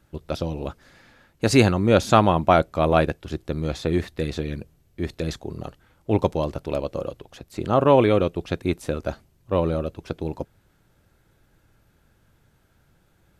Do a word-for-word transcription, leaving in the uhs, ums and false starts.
olla. Ja siihen on myös samaan paikkaan laitettu sitten myös se yhteisöjen, yhteiskunnan ulkopuolelta tulevat odotukset. Siinä on rooliodotukset itseltä, rooliodotukset ulkopuolelta.